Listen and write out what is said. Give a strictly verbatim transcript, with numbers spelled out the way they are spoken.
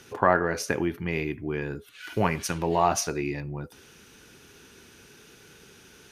progress that we've made with points and velocity and with